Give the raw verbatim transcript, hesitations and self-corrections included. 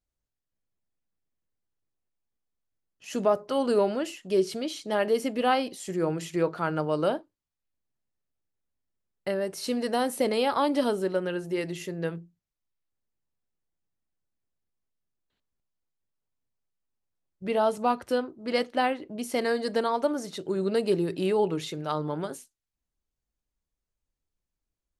Şubat'ta oluyormuş, geçmiş. Neredeyse bir ay sürüyormuş Rio Karnavalı. Evet, şimdiden seneye anca hazırlanırız diye düşündüm. Biraz baktım, biletler bir sene önceden aldığımız için uyguna geliyor. İyi olur şimdi almamız.